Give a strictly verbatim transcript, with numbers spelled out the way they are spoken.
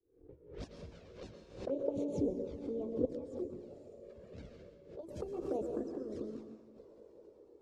Preparación y aplicación. Esta la puedes consumir